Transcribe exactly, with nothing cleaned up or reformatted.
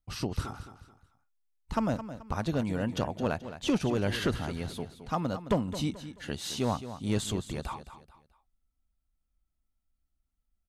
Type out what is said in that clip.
树探。他们把这个女人找过来，就是为了试探耶稣，他们的动机是希望耶稣跌倒。